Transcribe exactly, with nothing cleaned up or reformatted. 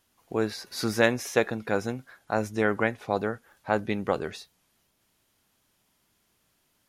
was Suzanne's second cousin, as their grandfathers had been brothers.